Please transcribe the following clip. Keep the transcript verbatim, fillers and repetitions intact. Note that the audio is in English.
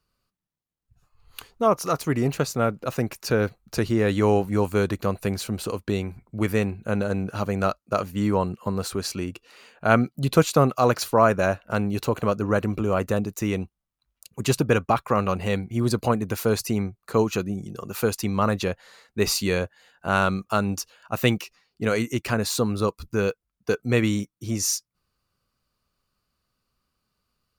No, that's that's really interesting. I, I think to to hear your your verdict on things from sort of being within and, and having that, that view on, on the Swiss league. Um, you touched on Alex Frei there, and you're talking about the red and blue identity, and with just a bit of background on him, he was appointed the first team coach or the you know the first team manager this year, um, and I think you know it, it kind of sums up the that maybe he's